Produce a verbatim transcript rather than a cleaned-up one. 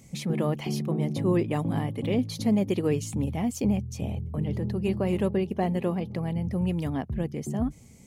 심으로 다시 보면 좋을 영화들을 추천해드리고 있습니다. 시네챗. 오늘도 독일과 유럽을 기반으로 활동하는 독립영화 프로듀서